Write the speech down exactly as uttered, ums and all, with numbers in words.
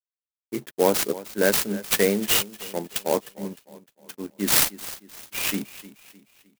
It was a pleasant change from talking to his sheep.